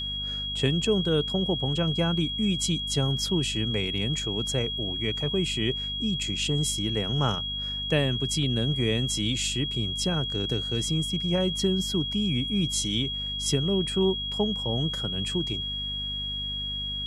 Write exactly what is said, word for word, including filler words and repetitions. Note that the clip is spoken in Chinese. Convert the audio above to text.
沉重的通货膨胀压力预计将促使美联储在五月开会时一举升息两码，但不计能源及食品价格的核心 C P I 增速低于预期，显露出通膨可能触顶。